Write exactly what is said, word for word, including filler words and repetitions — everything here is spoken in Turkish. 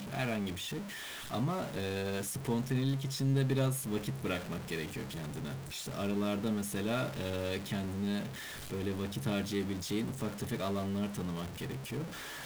Herhangi bir şey. Ama e, spontanelik içinde biraz vakit bırakmak gerekiyor kendine. İşte aralarda mesela e, kendine böyle vakit harcayabileceğin ufak tefek alanlar tanımak gerekiyor.